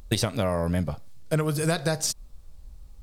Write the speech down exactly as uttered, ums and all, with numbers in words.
something that I remember. And it was that that's